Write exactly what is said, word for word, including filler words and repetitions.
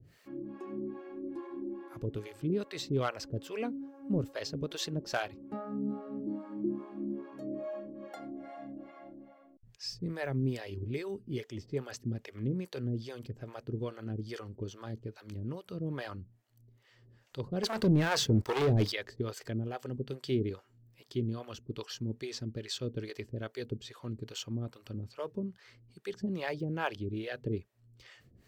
Από το βιβλίο της Ιωάννας Κατσούλα, «Μορφές από το Συναξάρι». Σήμερα πρώτη Ιουλίου η Εκκλησία μας τιμά τη μνήμη των Αγίων και Θαυματουργών Αναργύρων Κοσμά και Δαμιανού των Ρωμαίων. Το χάρισμα των Ιάσεων πολλοί Άγιοι αξιώθηκαν να λάβουν από τον Κύριο. Εκείνοι όμως που το χρησιμοποίησαν περισσότερο για τη θεραπεία των ψυχών και των σωμάτων των ανθρώπων υπήρξαν οι Άγιοι Ανάργυροι, οι ιατροί.